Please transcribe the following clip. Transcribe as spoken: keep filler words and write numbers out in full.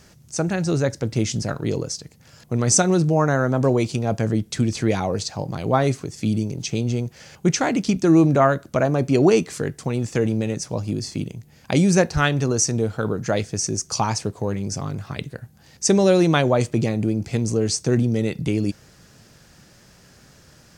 Sometimes those expectations aren't realistic. When my son was born, I remember waking up every two to three hours to help my wife with feeding and changing. We tried to keep the room dark, but I might be awake for twenty to thirty minutes while he was feeding. I used that time to listen to Herbert Dreyfus's class recordings on Heidegger. Similarly, my wife began doing Pimsleur's thirty minute daily